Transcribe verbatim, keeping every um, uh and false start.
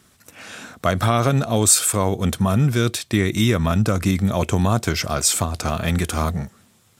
Bei Paaren aus Frau und Mann wird der Ehemann dagegen automatisch als Vater eingetragen.